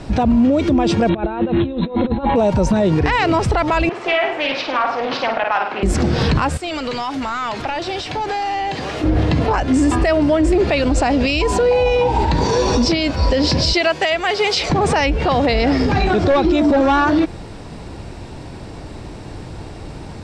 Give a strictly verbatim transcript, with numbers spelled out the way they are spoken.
Está muito mais preparada que os outros atletas, né, Ingrid? É, nosso trabalho em si existe, que nós, a gente tem um preparo físico acima do normal, para a gente poder ter um bom desempenho no serviço e de, a gente tira até, mas a gente consegue correr. Eu estou aqui com a